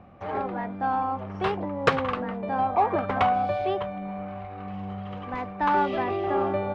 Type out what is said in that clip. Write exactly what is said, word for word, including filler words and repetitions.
Bato-bato pig. Bato-bato pig. Bato-bato